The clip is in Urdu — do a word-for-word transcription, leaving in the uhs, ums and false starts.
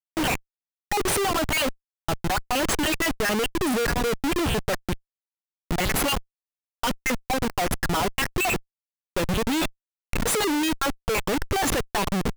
جانے کی ضرورت ہی نہیں پڑتی. ویسے اپنے فون کا استعمال کر کے کہیں بھی کسی بھی وقت پیمنٹ کر سکتا ہوں.